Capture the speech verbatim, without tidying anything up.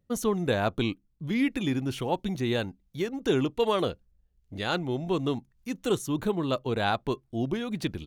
ആമസോണിന്റെ ആപ്പിൽ വീട്ടിലിരുന്ന് ഷോപ്പിംഗ് ചെയ്യാൻ എന്ത് എളുപ്പമാണ്. ഞാൻ മുമ്പൊന്നും ഇത്ര സുഖമുള്ള ഒരു ആപ്പ് ഉപയോഗിച്ചിട്ടില്ല.